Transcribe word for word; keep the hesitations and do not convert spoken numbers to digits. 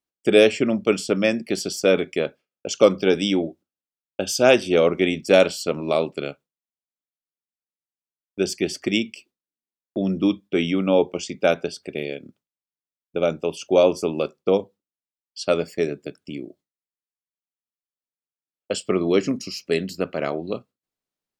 traeixen un pensament que s'acerca, es contradiu, assaja a organitzar-se amb l'altre. Des que escric, un dubte i una opacitat es creen, davant els quals el lector s'ha de fer detectiu. Es produeix un suspens de paraula?